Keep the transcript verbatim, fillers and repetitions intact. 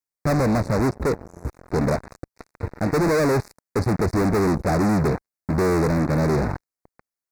estamos más a gusto que en Brasil. Antonio Nogales es el presidente del Cabildo de Gran Canaria.